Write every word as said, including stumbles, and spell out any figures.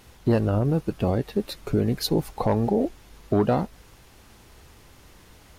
Ihr Name bedeutet „Königshof Kongo“ oder